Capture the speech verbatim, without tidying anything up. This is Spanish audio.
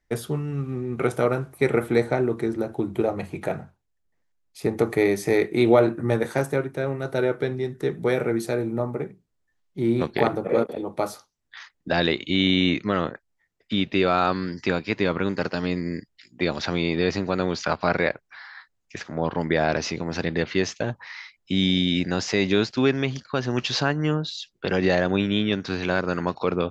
es un restaurante que refleja lo que es la cultura mexicana. Siento que ese, igual me dejaste ahorita una tarea pendiente, voy a revisar el nombre y Ok, cuando pueda te lo paso. dale. Y bueno, y te iba, mm, te iba, ¿qué? Te iba a preguntar también, digamos, a mí de vez en cuando me gusta farrear, que es como rumbear, así como salir de fiesta. Y no sé, yo estuve en México hace muchos años, pero ya era muy niño, entonces la verdad no me acuerdo